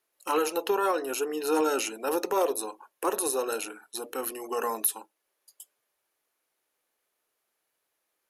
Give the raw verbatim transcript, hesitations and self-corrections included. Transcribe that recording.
Ależ naturalnie, że mi zależy, nawet bardzo, bardzo zależy! — zapewnił gorąco.